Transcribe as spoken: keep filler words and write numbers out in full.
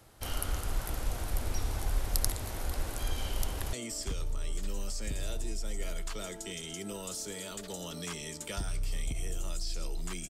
Man, you know what I'm saying? I just ain't gotta clock in, you know what I'm saying? I'm going in, it's God can't hit her, show me.